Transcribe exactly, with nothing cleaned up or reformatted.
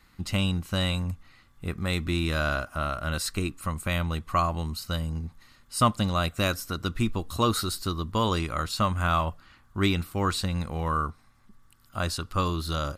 contained thing. It may be uh, uh, an escape from family problems thing, something like that, so that the people closest to the bully are somehow reinforcing or, I suppose, uh,